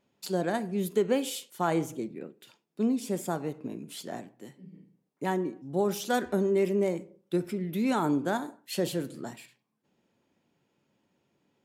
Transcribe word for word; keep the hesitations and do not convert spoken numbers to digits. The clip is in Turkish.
yüzde beş faiz geliyordu. Bunu hiç hesap etmemişlerdi. Yani borçlar önlerine döküldüğü anda şaşırdılar.